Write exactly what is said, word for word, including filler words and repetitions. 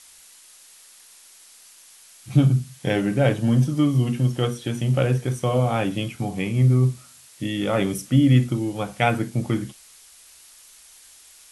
É verdade, muitos dos últimos que eu assisti assim parece que é só, ai, gente morrendo e, ai, um espírito, uma casa com coisa